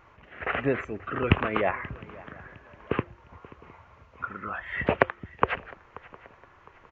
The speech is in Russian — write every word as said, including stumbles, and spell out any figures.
Децл, кровь моя. Кровь.